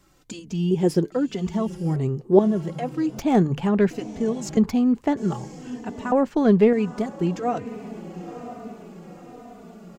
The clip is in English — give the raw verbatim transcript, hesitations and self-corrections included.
D D has an urgent health warning. One of every ten counterfeit pills contain fentanyl, a powerful and very deadly drug.